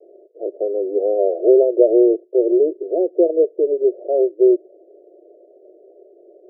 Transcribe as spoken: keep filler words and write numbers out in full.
Donc on a viré Roland Garros pour les internationaux de France de